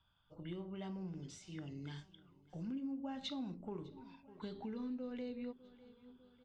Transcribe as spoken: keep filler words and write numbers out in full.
ku byobulamu mu nsi yonna. Omulimu gwakyo omukulu kwe kulondoola ebyo